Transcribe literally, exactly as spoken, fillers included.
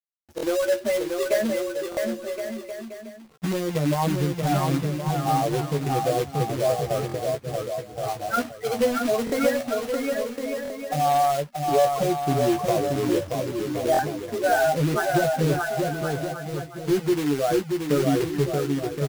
You know what I'm saying? You know what I'm saying? Yeah, my mom's in town. Uh, we're taking the dog to the dog. Uh, yeah, hopefully, probably, probably, yeah. And it's definitely, definitely, we're getting like thirty to thirty to